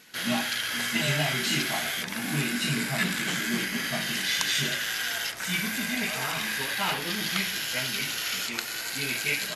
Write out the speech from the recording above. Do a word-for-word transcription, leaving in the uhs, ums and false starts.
另外，已经按计划为尽快就是为解放军实施。起步至今的情况说，大陆的陆军署将严守不休，因为牵扯到